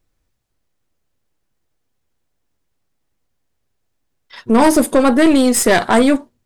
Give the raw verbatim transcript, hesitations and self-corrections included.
Nossa, ficou uma delícia. Aí eu